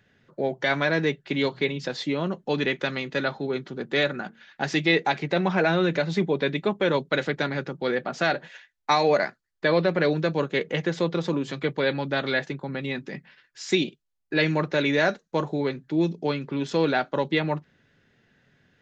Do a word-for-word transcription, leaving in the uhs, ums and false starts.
o cámara de criogenización o directamente la juventud eterna. Así que aquí estamos hablando de casos hipotéticos, pero perfectamente esto puede pasar. Ahora, te hago otra pregunta porque esta es otra solución que podemos darle a este inconveniente. Sí, la inmortalidad por juventud o incluso la propia mortalidad